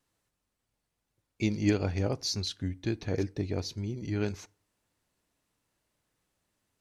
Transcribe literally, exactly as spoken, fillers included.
In ihrer Herzensgüte teilte Jasmin ihren